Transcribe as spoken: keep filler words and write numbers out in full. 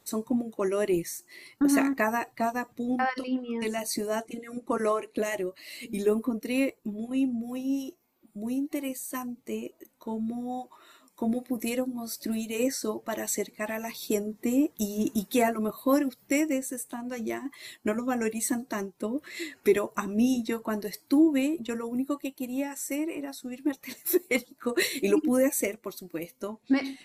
son como colores, o sea, Ajá, cada, cada punto cada línea. de la ciudad tiene un color claro y lo encontré muy, muy, muy interesante cómo, cómo pudieron construir eso para acercar a la gente y, y que a lo mejor ustedes estando allá no lo valorizan tanto, pero a mí, yo cuando estuve, yo lo único que quería hacer era subirme al teleférico y lo pude hacer, por supuesto. Me,